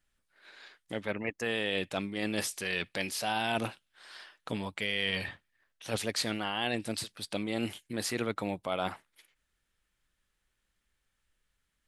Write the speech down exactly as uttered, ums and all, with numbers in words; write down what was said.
Me permite también este pensar, como que reflexionar, entonces pues también me sirve como para